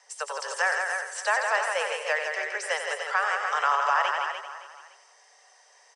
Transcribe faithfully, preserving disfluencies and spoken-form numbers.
Civil dessert. Start by saving thirty-three percent with Prime on all body.